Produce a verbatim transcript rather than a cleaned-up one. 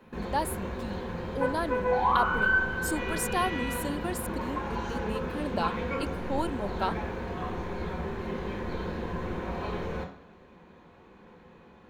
ਲੱਗਦਾ ਸੀ ਕਿ ਉਨ੍ਹਾਂ ਨੂੰ ਆਪਣੇ ਸੁਪਰਸਟਾਰ ਨੂੰ ਸਿਲਵਰ ਸਕ੍ਰੀਨ ਉੱਤੇ ਦੇਖਣ ਦਾ ਇੱਕ ਹੋਰ ਮੌਕਾ